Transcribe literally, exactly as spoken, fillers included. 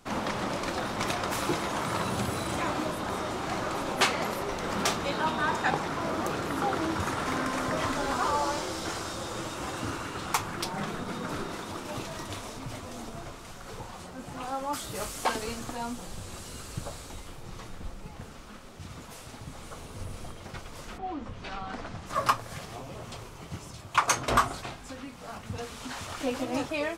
Most jobb szerintem. Húzzal! Taking it here?